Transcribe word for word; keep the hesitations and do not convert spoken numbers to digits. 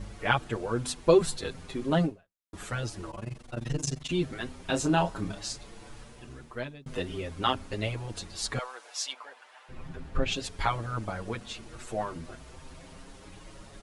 He afterwards boasted to Lenglet Fresnoy of his achievement as an alchemist, and regretted that he had not been able to discover the secret of the precious powder by which he performed them.